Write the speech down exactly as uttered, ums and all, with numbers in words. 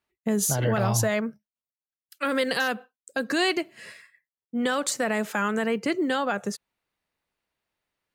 is what I'll say. I mean, uh, a good note that I found that I didn't know about this